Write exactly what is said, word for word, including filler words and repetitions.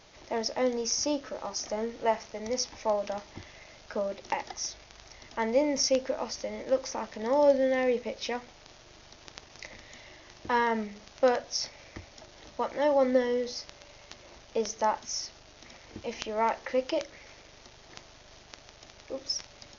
There is only Secret Austin left in this folder called X. And in Secret Austin it looks like an ordinary picture. Um, but what no one knows is that if you right click it, oops,